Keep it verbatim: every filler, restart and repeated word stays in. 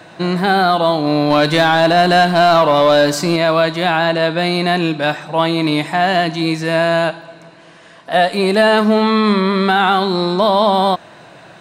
أنهارا وجعل لها رواسي وجعل بين البحرين حاجزا أإله مع الله